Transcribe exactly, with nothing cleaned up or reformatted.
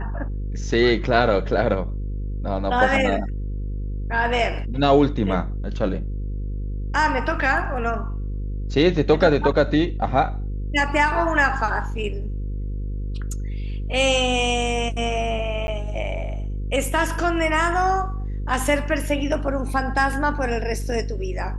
Sí, claro, claro. No, no A pasa ver, nada. a ver. Una última, échale. Ah, ¿me toca o no? Sí, te ¿Me toca, te toca? toca a ti. Ajá. Ya te hago una fácil. Eh, estás condenado a ser perseguido por un fantasma por el resto de tu vida.